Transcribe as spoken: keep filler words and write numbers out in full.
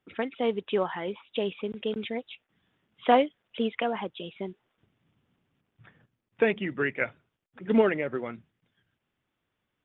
conference over to your host, Jason Gingerich. So please go ahead, Jason. Thank you, Brika. Good morning, everyone.